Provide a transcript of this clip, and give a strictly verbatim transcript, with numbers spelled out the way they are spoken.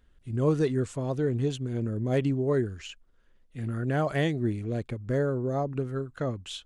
You know that your father and his men are mighty warriors, and are now angry like a bear robbed of her cubs.